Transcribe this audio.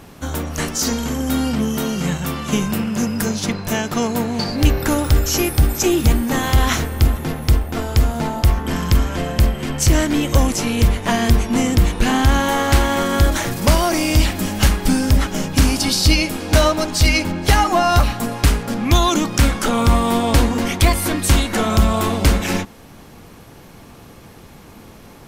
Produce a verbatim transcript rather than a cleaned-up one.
나쯤이야 힘든 건 쉽다고 믿고 싶지 않나. 잠이 오지 않는 밤 머리 아픔 이 짓이 너무 지겨워. 무릎 꿇고 가슴 치고